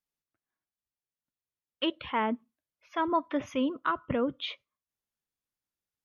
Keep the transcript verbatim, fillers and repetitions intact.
It had some of the same approach.